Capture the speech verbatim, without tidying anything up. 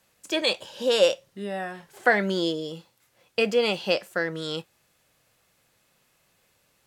didn't hit yeah. for me. It didn't hit for me.